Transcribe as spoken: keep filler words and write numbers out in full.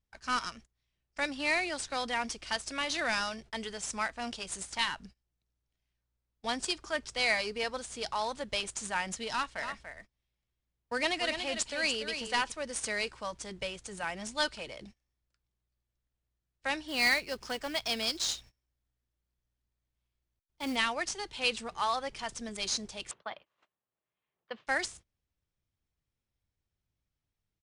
dot com. From here, you'll scroll down to Customize Your Own under the Smartphone Cases tab. Once you've clicked there, you'll be able to see all of the base designs we offer. offer. We're going to go to page three because that's where the Surrey Quilted base design is located. From here, you'll click on the image, and now we're to the page where all of the customization takes place. The first